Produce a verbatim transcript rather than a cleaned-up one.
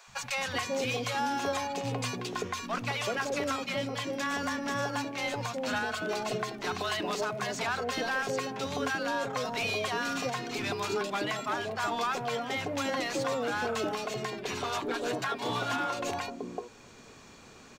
Que les chilla, porque hay unas que no tienen nada, nada que mostrar. Ya podemos apreciar de la cintura a la rodilla y vemos a cuál le falta o a quién le puede sobrar. En todo caso esta moda